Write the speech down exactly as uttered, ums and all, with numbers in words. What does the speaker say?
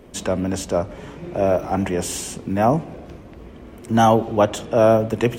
Minister uh, Andries Nel. Now, what uh, the Deputy